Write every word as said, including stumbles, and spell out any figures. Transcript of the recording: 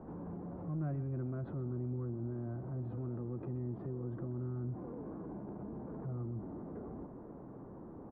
I'm not even going to mess with them any more than that. I just wanted to look in here and see what was going on. Um,